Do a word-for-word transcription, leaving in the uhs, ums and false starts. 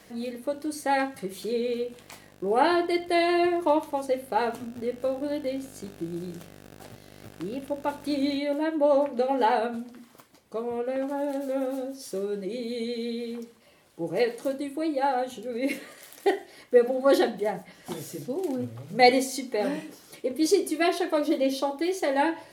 Il faut tout sacrifier, loin des terres, enfants et femmes, des pauvres et des cités. Il faut partir la mort dans l'âme, quand l'heure a sonné, pour être du voyage. Oui. Mais bon, moi j'aime bien. C'est beau, oui. Mais elle est superbe. Et puis si tu vois, à chaque fois que j'ai les chantées, celle-là,